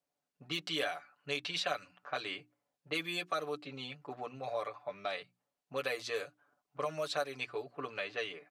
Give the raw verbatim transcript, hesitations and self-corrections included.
द्वितीया नैथि सान खालि देवी पार्वतीनि गुबुन महर हमनाय मोदाइजो ब्रह्मचारिणीखौ खुलुमनाय जायो।